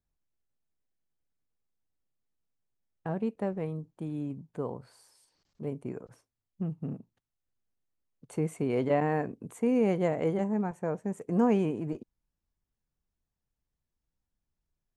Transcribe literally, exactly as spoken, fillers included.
Ahorita veintidós, veintidós. Ujú. Sí, sí, ella, sí, ella, ella es demasiado sencilla. No, y,